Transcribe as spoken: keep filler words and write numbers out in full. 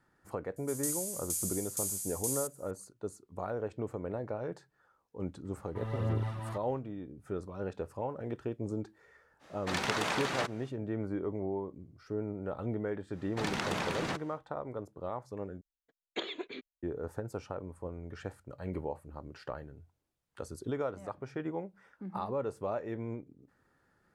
Suffragettenbewegung, also zu Beginn des zwanzigsten Jahrhunderts, als das Wahlrecht nur für Männer galt und Suffragetten, also Frauen, die für das Wahlrecht der Frauen eingetreten sind, ähm, protestiert haben, nicht indem sie irgendwo schön eine angemeldete Demo mit Transparenten gemacht haben, ganz brav, sondern indem sie die äh, Fensterscheiben von Geschäften eingeworfen haben mit Steinen. Das ist illegal, das ist ja. Sachbeschädigung, mhm. aber das war eben